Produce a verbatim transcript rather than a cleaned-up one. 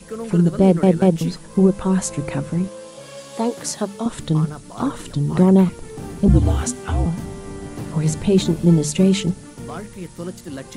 From the bed edges who were past recovery, thanks have often, often gone up in the last hour for his patient ministration.